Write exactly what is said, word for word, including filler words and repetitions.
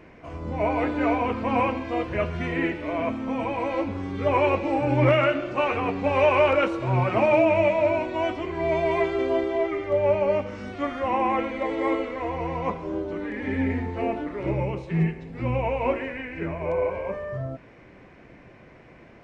Voglia tanto che attiva fam, la purenta la foresta, l'ama tralla, tralla, trinca prosit gloria.